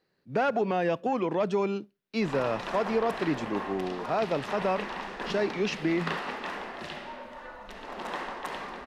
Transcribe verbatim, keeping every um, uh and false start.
باب ما يقول الرجل إذا خدرت رجله. هذا الخدر شيء يشبه